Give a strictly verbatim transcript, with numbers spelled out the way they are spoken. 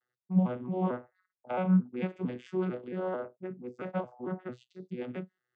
more and more. Um, we have to make sure that we are with, with the health workers to the end of